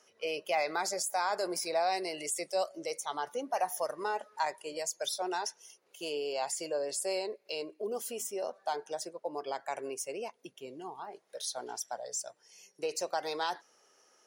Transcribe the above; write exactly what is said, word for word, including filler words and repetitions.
eh, que además está domiciliada en el distrito de Chamartín para formar a aquellas personas que así lo deseen en un oficio tan clásico como la carnicería y que no hay personas para eso. De hecho, Carnemat